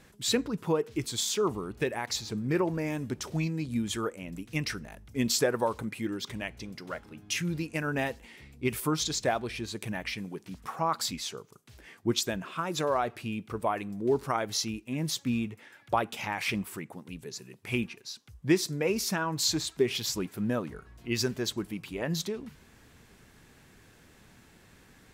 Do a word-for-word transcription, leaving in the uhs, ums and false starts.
Simply put, it's a server that acts as a middleman between the user and the internet. Instead of our computers connecting directly to the internet, it first establishes a connection with the proxy server, which then hides our I P, providing more privacy and speed by caching frequently visited pages. This may sound suspiciously familiar. Isn't this what V P Ns do?